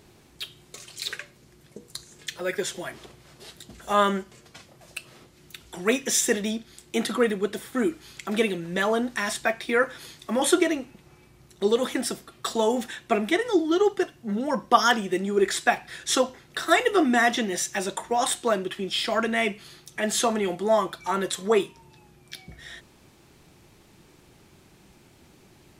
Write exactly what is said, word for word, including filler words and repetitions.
I like this wine. Um, great acidity integrated with the fruit. I'm getting a melon aspect here. I'm also getting a little hints of clove, but I'm getting a little bit more body than you would expect. So kind of imagine this as a cross blend between Chardonnay and Sauvignon Blanc on its weight.